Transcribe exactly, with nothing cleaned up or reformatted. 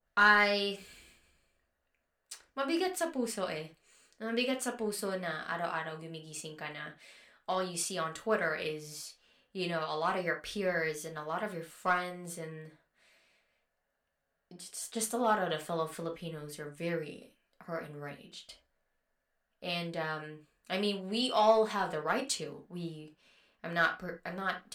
ay mabigat sa puso eh. Mabigat sa puso na araw-araw gumigising ka na all you see on Twitter is, you know, a lot of your peers and a lot of your friends and just, just a lot of the fellow Filipinos are very are enraged. And um, I mean, we all have the right to. We, I'm not, I'm not